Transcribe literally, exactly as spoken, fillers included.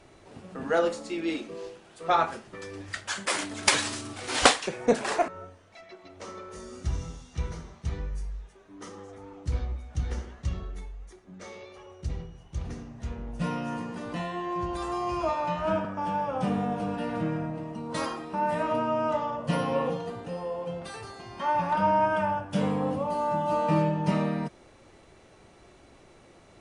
from Relics T V. It's popping.